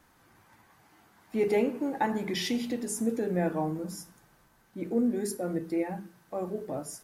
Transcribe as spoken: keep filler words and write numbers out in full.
Wir denken an die Geschichte des Mittelmeerraumes, die unlösbar mit der Europas.